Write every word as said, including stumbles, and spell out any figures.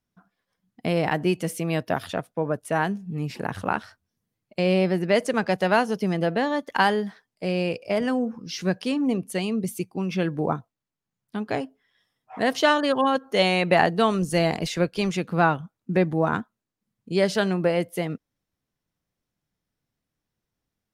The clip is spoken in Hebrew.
עדי, תשימי אותה עכשיו פה בצד, אני אשלח לך. וזה בעצם הכתבה הזאת מדברת על אילו שווקים נמצאים בסיכון של בועה. אוקיי? ואפשר לראות באדום זה שווקים שכבר בבועה. יש לנו בעצם